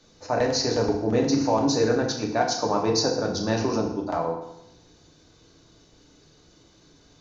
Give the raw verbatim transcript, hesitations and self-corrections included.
Referències a documents i fonts eren explicats com havent-se transmesos en total.